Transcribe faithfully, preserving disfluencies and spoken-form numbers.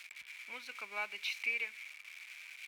музыка влада четыре